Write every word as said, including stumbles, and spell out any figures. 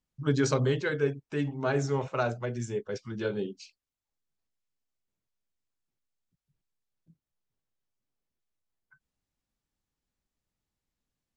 Explodiu sua mente ou ainda tem mais uma frase para dizer, para explodir a mente?